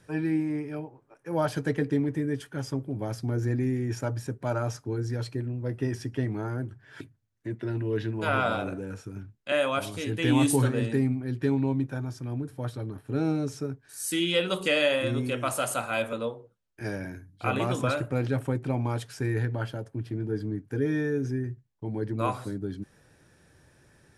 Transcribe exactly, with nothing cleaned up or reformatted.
Ele, eu, eu acho até que ele tem muita identificação com o Vasco, mas ele sabe separar as coisas e acho que ele não vai que- se queimar entrando hoje numa roubada Cara, dessa. é, eu acho Então, assim, que ele tem tem uma isso corre- ele também. tem, ele tem um nome internacional muito forte lá na França Se ele não quer, não quer e passar essa raiva, não. é, já Além do basta, acho que mais, para ele já foi traumático ser rebaixado com o time em dois mil e treze, como o Edmundo foi em nossa. dois mil.